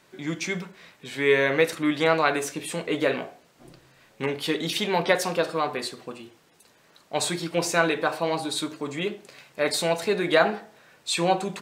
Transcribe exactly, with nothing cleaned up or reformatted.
YouTube. Je vais mettre le lien dans la description également. Donc il filme en quatre cent quatre-vingts p ce produit. En ce qui concerne les performances de ce produit, elles sont entrée de gamme sur en tout